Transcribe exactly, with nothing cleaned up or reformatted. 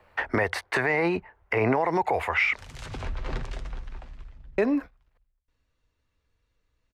met twee enorme koffers. In